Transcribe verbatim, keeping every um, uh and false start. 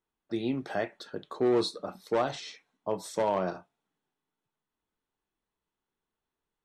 The impact had caused a flash of fire.